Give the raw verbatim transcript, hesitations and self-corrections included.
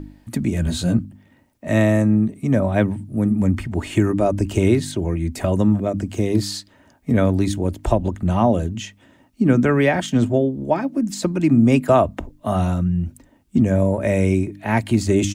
to be innocent. And, you know, I when when people hear about the case or you tell them about the case, you know, at least what's public knowledge, you know, their reaction is, well, why would somebody make up, um, you know, a accusation